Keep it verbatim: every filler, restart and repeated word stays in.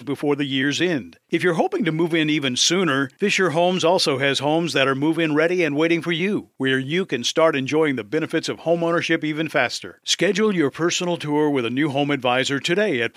before the year's end. If you're hoping to move in even sooner, Fisher Homes also has homes that are move-in ready and waiting for you, where you can start enjoying the benefits of homeownership even faster. Schedule your personal tour with a new home advisor today at